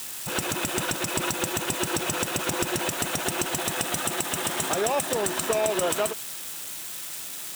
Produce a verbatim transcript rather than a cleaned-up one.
I also installed another